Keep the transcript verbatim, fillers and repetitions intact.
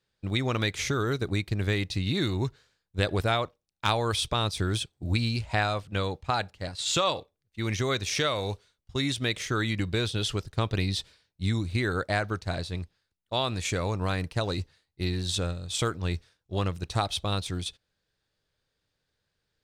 We want to make sure that we convey to you that without our sponsors, we have no podcast. So if you enjoy the show, please make sure you do business with the companies you hear advertising on the show. And Ryan Kelly is uh, certainly one of the top sponsors.